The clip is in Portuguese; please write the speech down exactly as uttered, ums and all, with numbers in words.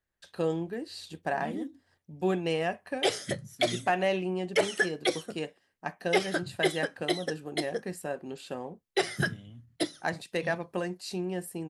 cangas de praia, Hum. boneca e Sim. panelinha de brinquedo, porque a canga a gente fazia a cama das bonecas, sabe, no chão. Sim. A gente pegava plantinha, assim,